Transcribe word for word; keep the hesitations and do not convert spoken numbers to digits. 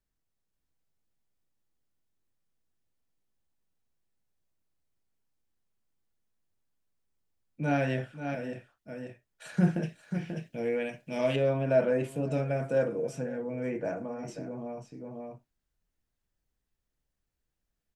Nada, ya, nada, ya, nada, ya. Muy bueno. No, yo me la re disfruto en la pantalla rusa, me pongo a gritar, no, así como, así como.